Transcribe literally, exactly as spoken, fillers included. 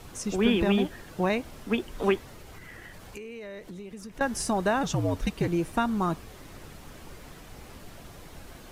si je oui, peux me permettre. Oui, ouais. oui, oui. Et euh, les résultats du sondage ont montré que les femmes manquent